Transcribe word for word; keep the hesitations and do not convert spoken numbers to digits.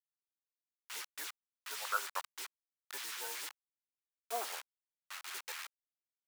Messieurs, demanda le portier, que désirez-vous? Ouvre, dit le cabuc.